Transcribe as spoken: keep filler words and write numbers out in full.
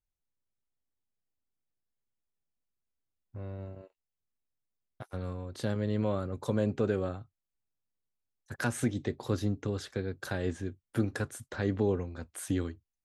うん。あの、ちなみにもうあのコメントでは、高すぎて個人投資家が買えず、分割待望論が強い。